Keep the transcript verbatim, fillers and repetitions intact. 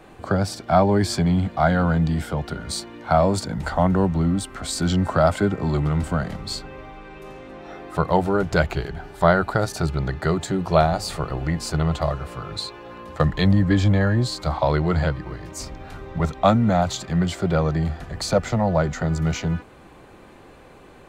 Crest Alloy Cine I R N D filters, housed in Condor Blue's precision-crafted aluminum frames. For over a decade, Firecrest has been the go-to glass for elite cinematographers, from indie visionaries to Hollywood heavyweights. With unmatched image fidelity, exceptional light transmission,